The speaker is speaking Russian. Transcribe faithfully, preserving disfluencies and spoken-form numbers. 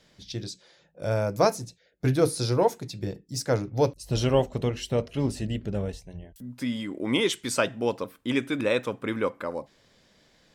Через э, двадцать придет стажировка тебе и скажут, вот... Стажировка только что открылась, иди подавайся на нее. Ты умеешь писать ботов или ты для этого привлек кого-то?